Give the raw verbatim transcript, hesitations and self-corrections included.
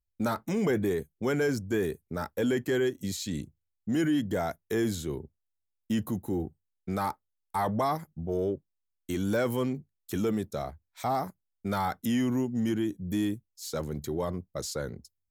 Na mgbede Wenezdee na elekere isii, mmiri ga-ezo. Ikuku na-agba bụ eleven kilomita ha na iru mmiri dị seventy-one percent.